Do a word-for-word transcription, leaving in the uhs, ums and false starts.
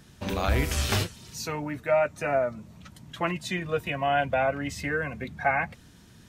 Lights. So we've got um, twenty-two lithium ion batteries here in a big pack.